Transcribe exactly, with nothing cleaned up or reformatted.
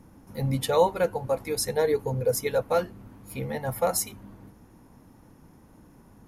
En dicha obra compartió escenario con Graciela Pal, Ximena Fassi.